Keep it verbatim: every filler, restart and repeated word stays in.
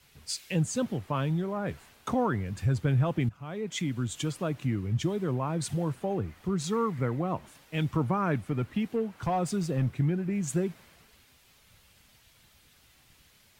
and simplifying your life. Corient has been helping high achievers just like you enjoy their lives more fully, preserve their wealth, and provide for the people, causes, and communities they